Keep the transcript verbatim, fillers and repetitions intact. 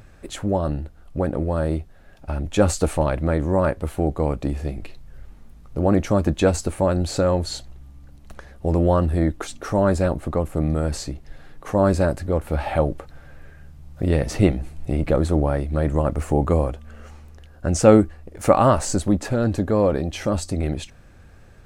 Which one went away um, justified, made right before God, do you think? The one who tried to justify themselves, or the one who cries out for God for mercy, cries out to God for help? Yeah, it's him. He goes away, made right before God. And so for us, as we turn to God in trusting him, it's